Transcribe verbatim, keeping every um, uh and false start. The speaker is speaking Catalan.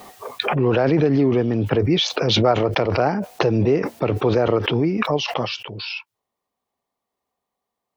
L'horari de lliurament previst es va retardar també per poder reduir els costos.